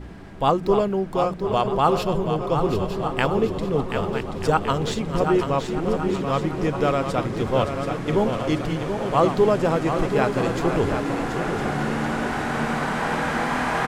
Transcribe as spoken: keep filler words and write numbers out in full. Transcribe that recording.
পালতোলা নৌকা বা পালসহ নৌকা হল এমন একটি নৌকা যা আংশিকভাবে বা পুরোপুরি নাবিকদের দ্বারা চালিত হয় এবং এটি পালতোলা জাহাজের থেকে আকারে ছোট হয়।